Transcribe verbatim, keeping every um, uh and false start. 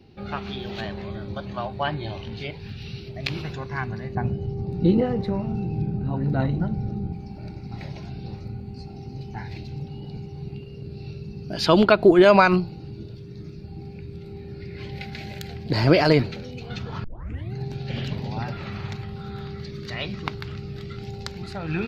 Khắc gì lúc này mất máu quá nhiều chết. Anh nghĩ phải cho than vào đây rằng tí nữa cho hồng đầy lắm. Sống các cụ cho ăn. Để mẹ lên. Cháy. Sao lướt.